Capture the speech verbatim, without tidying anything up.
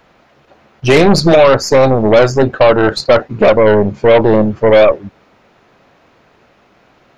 James Morrison and Wesley Carter stuck together and filled in for the